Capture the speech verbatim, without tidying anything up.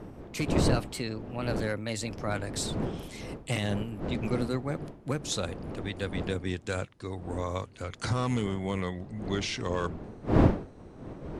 treat yourself to one of their amazing products. And you can go to their web website, w w w dot go raw dot com, and we want to wish our